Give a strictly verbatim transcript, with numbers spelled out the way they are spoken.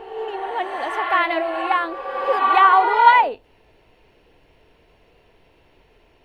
มันวันหยุดราชการนะรู้ยังหยุดยาวด้วย